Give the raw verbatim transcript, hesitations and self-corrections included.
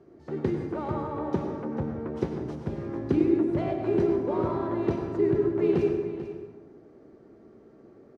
You said you wanted to be